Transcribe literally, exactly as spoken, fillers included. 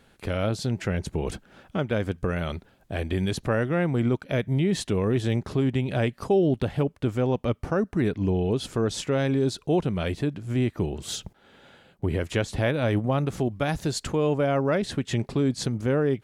Cars and Transport. I'm David Brown, and in this program we look at news stories including a call to help develop appropriate laws for Australia's automated vehicles. We have just had a wonderful Bathurst twelve-hour race which includes some very